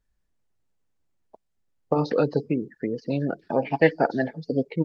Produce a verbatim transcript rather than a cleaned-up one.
فسؤال ذكي في ياسين. الحقيقة أن الحوسبة